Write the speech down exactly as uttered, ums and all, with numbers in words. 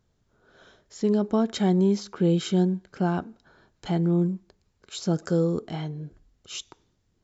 Singapore Chinese Recreation Club Penjuru Circle and